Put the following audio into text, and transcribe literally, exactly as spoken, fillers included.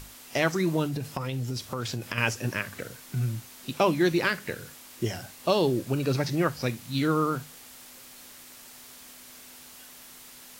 everyone defines this person as an actor. Mm-hmm. He, oh, you're the actor. Yeah. Oh, when he goes back to New York, it's like, you're...